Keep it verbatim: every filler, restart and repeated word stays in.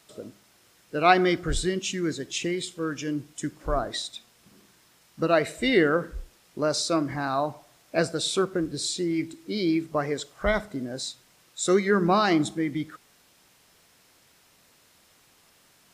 that I may present you as a chaste virgin to Christ. But I fear, lest somehow, as the serpent deceived Eve by his craftiness, so your minds may be